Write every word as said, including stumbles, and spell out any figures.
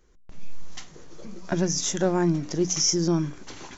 разочарование третий сезон